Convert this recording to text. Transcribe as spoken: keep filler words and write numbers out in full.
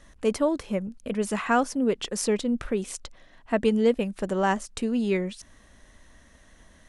They told him it was the house in which a certain priest had been living for the last two years.